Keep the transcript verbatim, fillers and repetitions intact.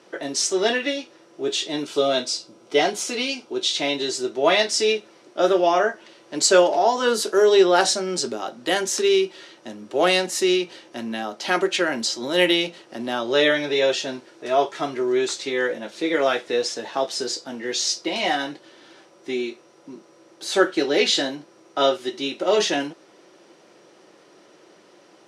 and salinity, which influence density, which changes the buoyancy of the water. And so all those early lessons about density and buoyancy and now temperature and salinity and now layering of the ocean, they all come to roost here in a figure like this that helps us understand the circulation of the deep ocean.